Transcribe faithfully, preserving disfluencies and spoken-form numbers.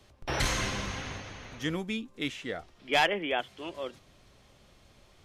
जनूबी एशिया ग्यारह रियासतों और